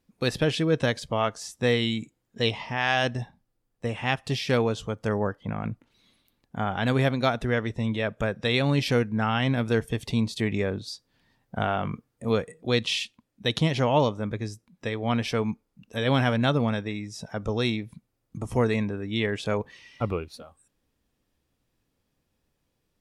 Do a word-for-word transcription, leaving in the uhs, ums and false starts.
especially with Xbox, they they had they have to show us what they're working on. Uh, I know we haven't gotten through everything yet, but they only showed nine of their fifteen studios, um, which they can't show all of them because they want to show they want to have another one of these, I believe, before the end of the year. So I believe so.